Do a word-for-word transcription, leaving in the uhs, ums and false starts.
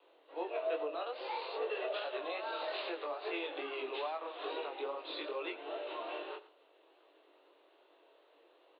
Bu, teh bener. Saat ini situasi di luar Stadion Sidolik